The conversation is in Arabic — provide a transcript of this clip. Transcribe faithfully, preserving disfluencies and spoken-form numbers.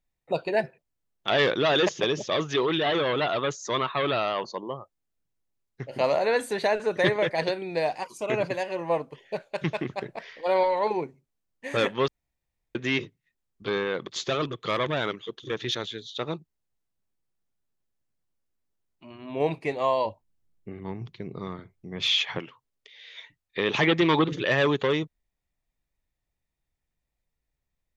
لك كده. ايوه، لا لسه لسه قصدي يقول لي ايوه ولا لا بس، وانا احاول اوصل لها. خلاص انا بس مش عايز اتعبك عشان اخسر انا في الاخر برضه. وانا موعود. طيب بص، دي ب... بتشتغل بالكهرباء، يعني بنحط فيها فيش عشان تشتغل. ممكن اه. ممكن اه، مش حلو. الحاجة دي موجودة في القهاوي طيب؟